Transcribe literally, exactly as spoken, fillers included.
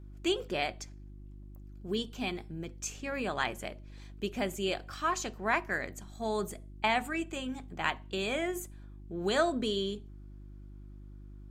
think it, we can materialize it, because the Akashic Records holds everything that is, will be,